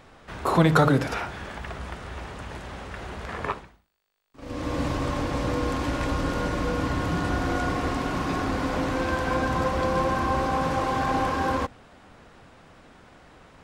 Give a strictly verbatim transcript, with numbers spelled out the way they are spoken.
ここに隠れてた。